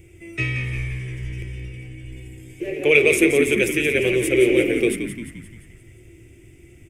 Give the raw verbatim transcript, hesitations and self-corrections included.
¿Cómo les va? Soy Mauricio Castillo, le mando un saludo muy afectuoso.